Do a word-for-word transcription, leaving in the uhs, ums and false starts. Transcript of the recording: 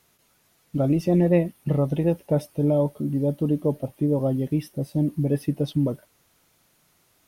Galizian ere, Rodríguez Castelaok gidaturiko Partido Galleguista zen berezitasun bakarra.